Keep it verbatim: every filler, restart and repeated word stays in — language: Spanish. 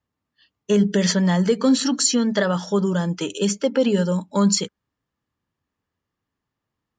El personal de construcción trabajó durante este período once